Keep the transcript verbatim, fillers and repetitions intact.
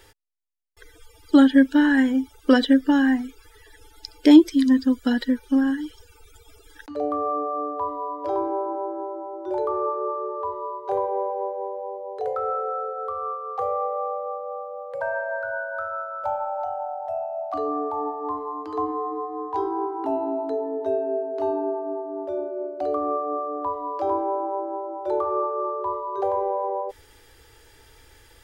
Flutter by, flutter by, dainty little butterfly.